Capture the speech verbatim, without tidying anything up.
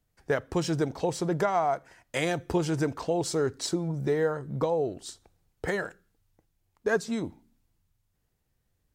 that pushes them closer to God and pushes them closer to their goals. Parent, that's you.